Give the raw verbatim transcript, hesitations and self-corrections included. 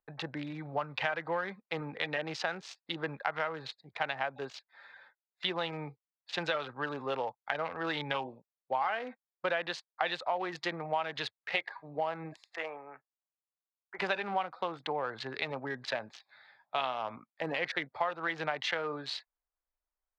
to be one category in, in any sense. Even I've always kind of had this feeling since I was really little. I don't really know why, but I just I just always didn't want to just pick one thing because I didn't want to close doors in a weird sense. Um, and actually, part of the reason I chose